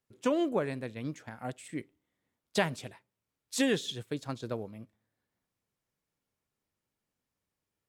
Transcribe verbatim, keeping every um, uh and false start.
中国人的人权而去站起来，这是非常值得我们